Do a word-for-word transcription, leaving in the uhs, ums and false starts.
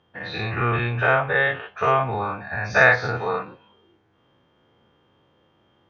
as including trumpet, trombone, and saxophone.